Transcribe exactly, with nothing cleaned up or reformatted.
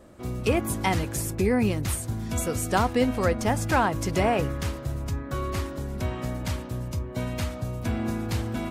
It's an experience, so stop in for a test drive today.